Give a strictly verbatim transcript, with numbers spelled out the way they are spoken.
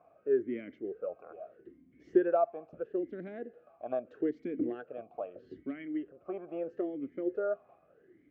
is the actual filter. Sit it up into the filter head, and then twist it and lock it in place. Ryan, we completed the install of the filter.